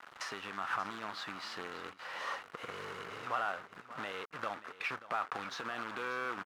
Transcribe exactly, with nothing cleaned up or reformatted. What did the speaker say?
j'ai ma famille en Suisse et, et voilà. Mais donc je pars pour une semaine ou deux ou